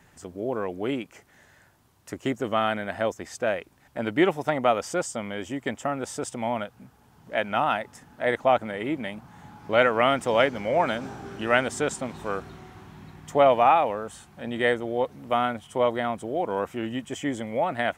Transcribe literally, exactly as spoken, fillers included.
of water a week to keep the vine in a healthy state. And the beautiful thing about the system is you can turn the system on at, at night, eight o'clock in the evening, let it run until eight in the morning. You ran the system for twelve hours and you gave the vines twelve gallons of water. Or if you're just using one half